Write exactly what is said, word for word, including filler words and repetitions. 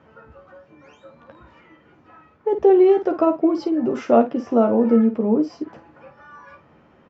Это лето, как осень, душа кислорода не просит.